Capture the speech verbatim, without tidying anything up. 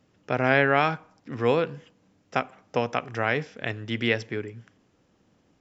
Pereira Road Toh Tuck Drive and D B S Building